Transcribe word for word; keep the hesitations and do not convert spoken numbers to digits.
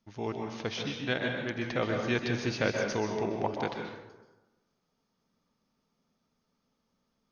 wurden verschiedene entmilitarisierte Sicherheitszonen beobachtet.